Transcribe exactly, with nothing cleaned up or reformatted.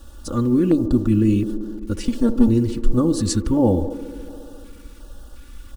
was unwilling to believe that he had been in hypnosis at all.